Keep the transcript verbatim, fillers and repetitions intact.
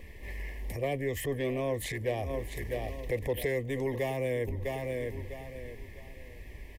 Radio Studio Nord ci dà per poter divulgare, divulgare, divulgare